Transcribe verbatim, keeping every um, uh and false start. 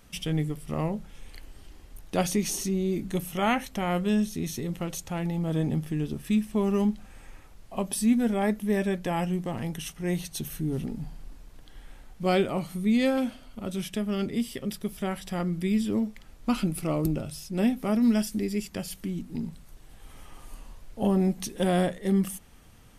selbstständige Frau, dass ich sie gefragt habe, sie ist ebenfalls Teilnehmerin im Philosophieforum, ob sie bereit wäre, darüber ein Gespräch zu führen. Weil auch wir, also Stefan und ich, uns gefragt haben, wieso machen Frauen das? Ne? Warum lassen die sich das bieten? Und äh, im